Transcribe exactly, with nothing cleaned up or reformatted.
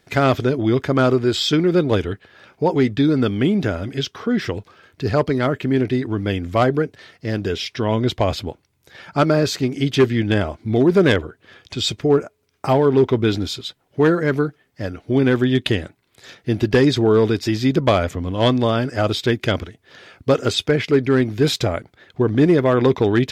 Confident we'll come out of this sooner than later, what we do in the meantime is crucial to helping our community remain vibrant and as strong as possible. I'm asking each of you now, more than ever, to support our local businesses, wherever and whenever you can. In today's world, it's easy to buy from an online, out-of-state company, but especially during this time, where many of our local retailers